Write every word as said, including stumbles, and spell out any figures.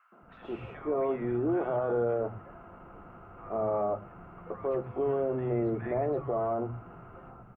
to show you how to uh, first glue in the magnetron